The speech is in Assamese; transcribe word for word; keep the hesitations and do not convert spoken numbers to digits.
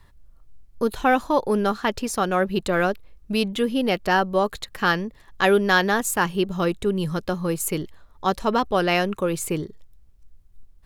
ওঠৰ শ ঊন্নষাঠি চনৰ ভিতৰত বিদ্ৰোহী নেতা বখ্ত খান আৰু নানা চাহিব হয়তো নিহত হৈছিল অথবা পলায়ন কৰিছিল।